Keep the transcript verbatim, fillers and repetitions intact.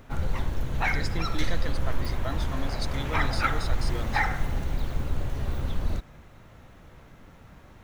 Aquest implica que els participants només escriuen les seves accions.